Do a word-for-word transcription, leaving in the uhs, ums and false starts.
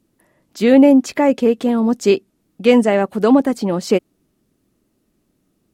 じゅうねん近い経験を持ち、現在は子どもたちに教え